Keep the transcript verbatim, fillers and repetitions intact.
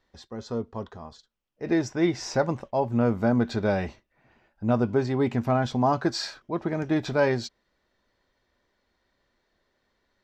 Espresso podcast. It is the seventh of November today. Another busy week in financial markets. What we're going to do today is